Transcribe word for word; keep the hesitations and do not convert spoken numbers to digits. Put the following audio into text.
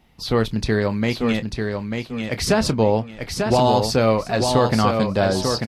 source material, making source it material, making it accessible, making it accessible, while also, as Sorkin often does,